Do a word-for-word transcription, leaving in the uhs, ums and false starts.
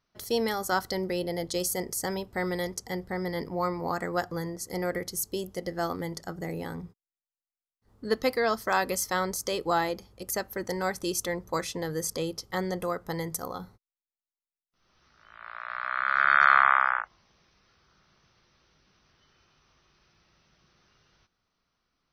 Females often breed in adjacent semi-permanent and permanent warm water wetlands in order to speed the development of their young. The pickerel frog is found statewide, except for the northeastern portion of the state and the Dore Peninsula.